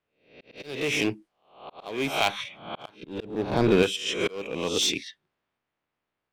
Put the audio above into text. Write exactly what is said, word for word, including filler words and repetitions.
In addition, a refaction, Liberal candidates secured another seat.